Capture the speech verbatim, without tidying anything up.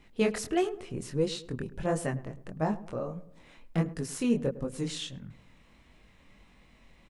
He explained his wish to be present at the battle and to see the position.